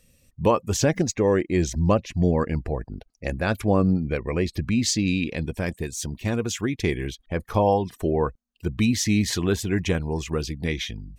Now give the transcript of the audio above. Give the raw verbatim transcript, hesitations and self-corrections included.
But the second story is much more important, and that's one that relates to B C and the fact that some cannabis retailers have called for the B C Solicitor General's resignation.